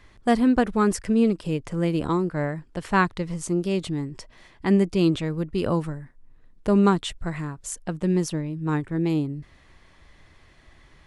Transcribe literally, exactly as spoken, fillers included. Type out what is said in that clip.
Let him but once communicate to Lady Ongar the fact of his engagement, and the danger would be over, though much, perhaps, of the misery might remain.